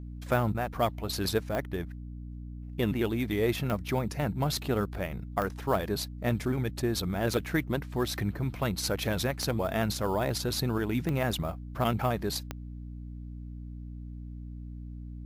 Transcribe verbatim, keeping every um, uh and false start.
found that Propolis is effective in the alleviation of joint and muscular pain, arthritis, and rheumatism as a treatment for skin complaints such as eczema and psoriasis, in relieving asthma, bronchitis,